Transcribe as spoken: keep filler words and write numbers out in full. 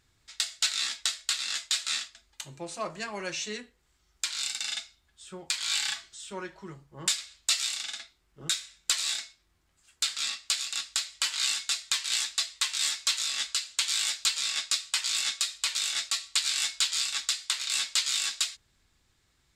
En pensant à bien relâcher sur, sur les coulons. Hein. Hein.